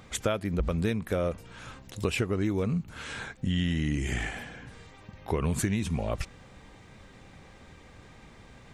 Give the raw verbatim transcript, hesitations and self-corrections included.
estat independent que tot això que diuen, y con un cinismo absoluto.